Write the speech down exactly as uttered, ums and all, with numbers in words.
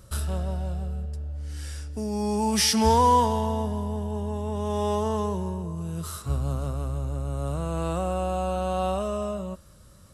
ושמו